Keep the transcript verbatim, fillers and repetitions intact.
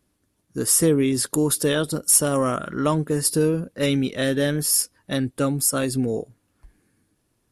The series co-starred Sarah Lancaster, Amy Adams, and Tom Sizemore.